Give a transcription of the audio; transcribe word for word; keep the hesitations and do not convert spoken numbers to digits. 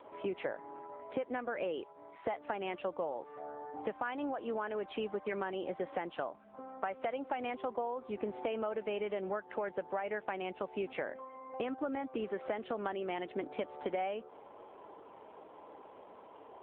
future. Tip number eight, set financial goals. Defining what you want to achieve with your money is essential. By setting financial goals, you can stay motivated and work towards a brighter financial future. Implement these essential money management tips today